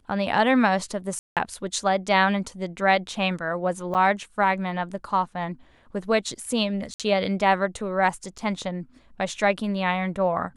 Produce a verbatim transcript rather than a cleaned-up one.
On the uttermost of the steps which led down into the dread chamber was a large fragment of the coffin, with which it seemed that she had endeavored to arrest attention by striking the iron door.